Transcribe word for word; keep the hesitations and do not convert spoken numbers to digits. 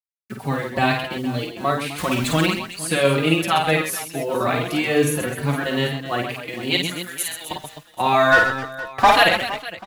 recorded back in late March twenty twenty. So any topics or ideas that are covered in it, like in the intro, are prophetic.